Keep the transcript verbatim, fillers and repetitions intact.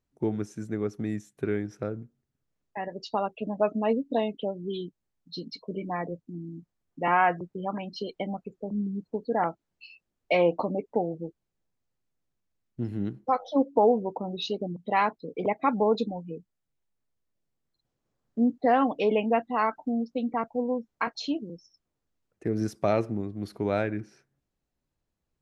Como esses negócios meio estranhos, sabe? Cara, eu vou te falar que o negócio mais estranho que eu vi de, de culinária, assim, da Ásia, que realmente é uma questão muito cultural, é comer polvo. Uhum. Só que o polvo, quando chega no prato, ele acabou de morrer. Então, ele ainda tá com os tentáculos ativos. Tem os espasmos musculares.